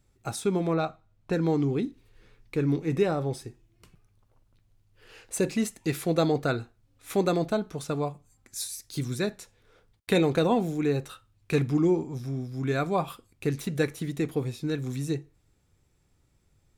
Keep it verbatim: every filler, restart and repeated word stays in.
à ce moment-là tellement nourries qu'elles m'ont aidé à avancer. Cette liste est fondamentale. Fondamentale pour savoir qui vous êtes, quel encadrant vous voulez être, quel boulot vous voulez avoir, quel type d'activité professionnelle vous visez.